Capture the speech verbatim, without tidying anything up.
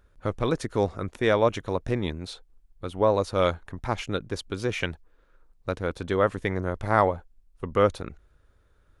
Her political and theological opinions, as well as her compassionate disposition, led her to do everything in her power for Burton.